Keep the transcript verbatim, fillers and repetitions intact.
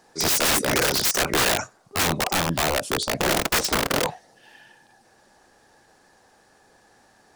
Just like that, guys. Just like, yeah. I'm, I'm buy that for a second. That's not real.